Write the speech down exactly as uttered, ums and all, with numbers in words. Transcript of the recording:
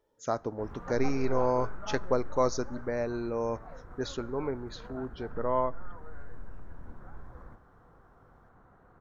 Sato molto carino, c'è qualcosa di bello, adesso il nome mi sfugge, però